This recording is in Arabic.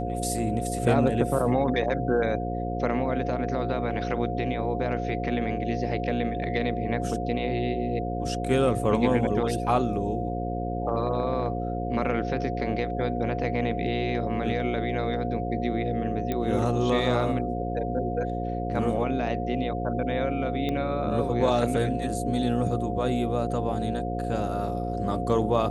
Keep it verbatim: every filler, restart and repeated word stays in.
نفسي نفسي لا فاهم بس الف. فرامو بيحب. فرامو قال لي تعالى نطلعوا دهب هنخربوا الدنيا، وهو بيعرف يتكلم انجليزي، هيكلم الاجانب هناك مش والدنيا ايه. مشكله الفرامل يجيب لنا ملوش شويه. حل هو. اه المره اللي فاتت كان جايب شويه بنات اجانب ايه، وعمال يلا بينا ويهضم في دي ويعمل مدي ويرقص، ايه يا عم يلا اللي انت بتعمله ده. كان نروح مولع الدنيا وخلانا يلا بينا نروح بقى، ودخلنا في فاهمني يا الدنيا. زميلي، نروح دبي بقى طبعا هناك، آه، نأجروا بقى